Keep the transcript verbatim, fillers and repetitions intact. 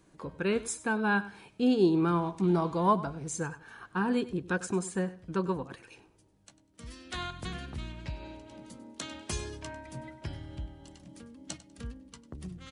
predstava i imao mnogo obaveza, ali ipak smo se dogovorili.